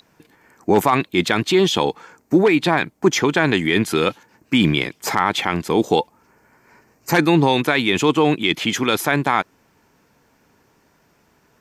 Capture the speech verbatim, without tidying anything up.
我方也将坚守不畏战、不求战的原则，避免擦枪走火。蔡总统在演说中也提出了三大